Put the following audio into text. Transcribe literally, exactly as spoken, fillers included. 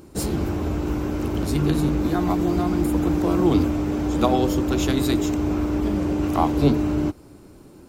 Zi de zi. I-am abonament făcut pe lună. Îți dau o sută șaizeci. Acum.